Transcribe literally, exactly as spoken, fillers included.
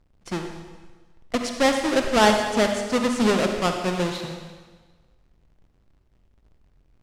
two. Expressly applies text to the seal of proclamation.